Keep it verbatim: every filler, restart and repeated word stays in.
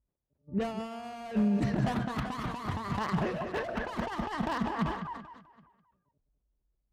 Yan!